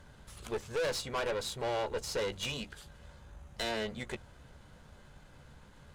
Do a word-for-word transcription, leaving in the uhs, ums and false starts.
with this, you might have a small, let's say a Jeep, and you could